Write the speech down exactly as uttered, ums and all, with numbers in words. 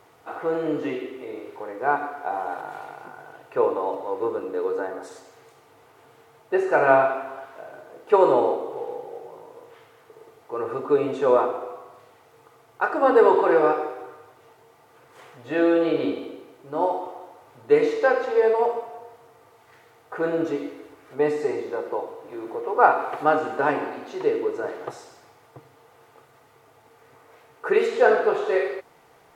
訓示、これが今日の部分でございます。ですから今日のこの福音書はあくまでもこれはじゅうににんの弟子たちへの訓示メッセージだということがまず第一でございます。クリスチャンとして